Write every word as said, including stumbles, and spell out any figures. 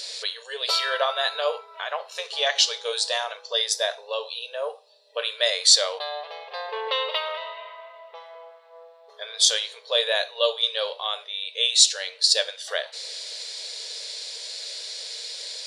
but you really hear it on that note. I don't think he actually goes down and plays that low E note, but he may, so... And so you can play that low E note on the A string, seventh fret.